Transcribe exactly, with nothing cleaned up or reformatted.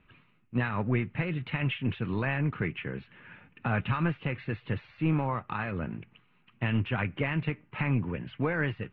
Now, we paid attention to the land creatures. Uh, Thomas takes us to Seymour Island and gigantic penguins. Where is it,